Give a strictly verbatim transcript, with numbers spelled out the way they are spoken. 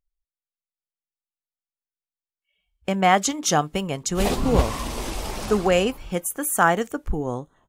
Imagine jumping into a pool. The wave hits the side of the pool,